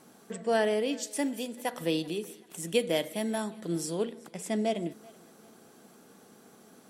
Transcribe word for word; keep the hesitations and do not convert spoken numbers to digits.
Buɛririǧ d tamdint taqbaylit tezga-d ar tama n unẓul asamar n